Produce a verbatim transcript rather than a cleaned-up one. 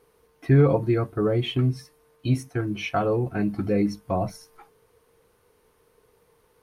Two of the operations, Eastern Shuttle and today's Bus.